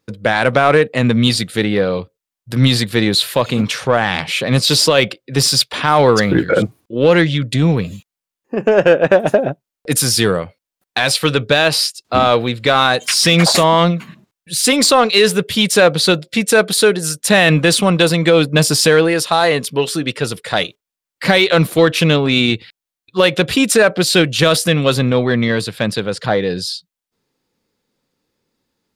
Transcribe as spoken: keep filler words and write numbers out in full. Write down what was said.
bad about it, and the music video, the music video is fucking trash, and it's just like, this is Power Rangers. What are you doing? It's a zero. As for the best, uh, we've got Sing Song. Sing Song is the pizza episode. The pizza episode is a ten. This one doesn't go necessarily as high. It's mostly because of Kite. Kite, unfortunately, like the pizza episode, Justin wasn't nowhere near as offensive as Kite is.